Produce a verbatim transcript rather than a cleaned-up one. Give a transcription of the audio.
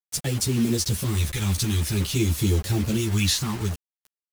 eighteen minutes to five. Good afternoon. Thank you for your company. We start with